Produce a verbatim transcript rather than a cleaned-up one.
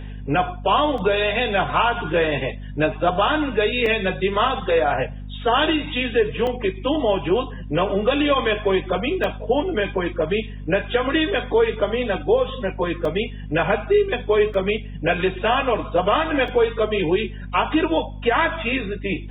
न पांव गए हैं, न हाथ गए हैं, न जबान गई है, न दिमाग गया है। सारी चीजें जो कि तू मौजूद, न उंगलियों में कोई कमी, न खून में कोई कमी, न चमड़ी में कोई कमी, न गोश्त में कोई कमी, न हड्डी में कोई कमी, न लिसान और जबान में कोई कमी हुई। आखिर वो क्या चीज थी